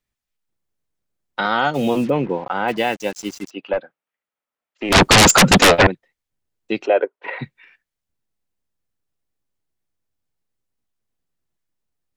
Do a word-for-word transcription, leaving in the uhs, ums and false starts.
Ah, un mondongo. Ah, ya, ya, sí, sí, sí, claro. Sí, lo conozco totalmente. Sí, claro.